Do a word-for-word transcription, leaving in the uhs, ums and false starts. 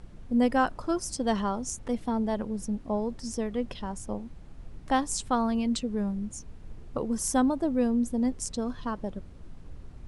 When they got close to the house, they found that it was an old deserted castle, fast falling into ruins, but with some of the rooms in it still habitable.